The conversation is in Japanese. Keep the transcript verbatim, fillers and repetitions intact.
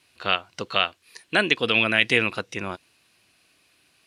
かとか、なんで子供が泣いているのかっていうのは